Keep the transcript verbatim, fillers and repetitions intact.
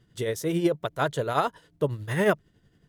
जैसे ही ये पता चला तो मैं